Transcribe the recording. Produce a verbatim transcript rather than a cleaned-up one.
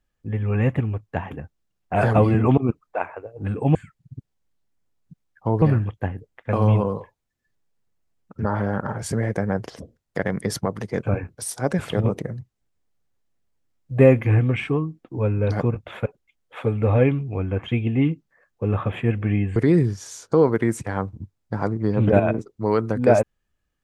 للولايات المتحدة، أ- أو كان للأمم المتحدة، للأمم هو بيع. المتحدة كان مين؟ اه، أنا سمعت عن الكلام اسمه قبل كده، طيب بس هات اسمه اختيارات يعني. داج هامرشولد ولا لا، كورت ف- فالدهايم ولا تريجلي ولا خافير بريز؟ بريز، هو بريز يا عم. يا حبيبي يا لا بريز، بقول لك لا، اسم.